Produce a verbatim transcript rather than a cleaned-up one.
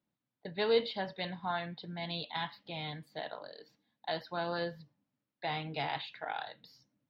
The village has been home to many Afghan settlers, as well as Bangash tribes.